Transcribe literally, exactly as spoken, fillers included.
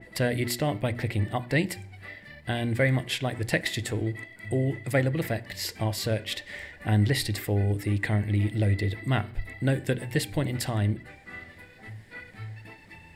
So you'd start by clicking Update, and very much like the texture tool, all available effects are searched and listed for the currently loaded map. Note that at this point in time,